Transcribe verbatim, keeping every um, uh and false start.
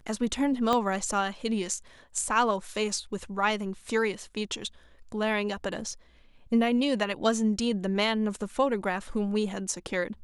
As we turned him over, I saw a hideous, sallow face with writhing, furious features glaring up at us, and I knew that it was indeed the man of the photograph whom we had secured.